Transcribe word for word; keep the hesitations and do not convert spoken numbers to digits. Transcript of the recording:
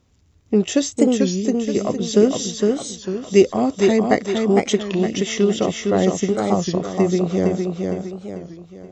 Interestingly, Interestingly observes they all tie back to issues of rising cost of living here.